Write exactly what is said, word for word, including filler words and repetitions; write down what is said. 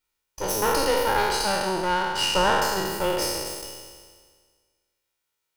Das Motto der Veranstaltung war „Spaß und Volksfest“.